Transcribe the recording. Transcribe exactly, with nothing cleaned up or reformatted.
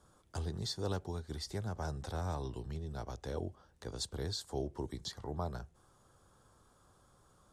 A l'inici de l'època cristiana va entrar al domini nabateu, que després fou província romana.